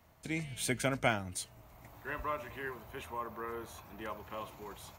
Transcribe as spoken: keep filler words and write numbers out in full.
six hundred pounds. Grant Broderick here with the Fishwater Bros and Diablo Paddle Sports.